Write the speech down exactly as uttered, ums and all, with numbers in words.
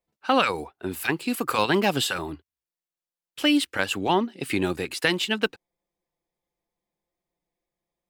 Hello, and thank you for calling Everzone. Please press one if you know the extension of the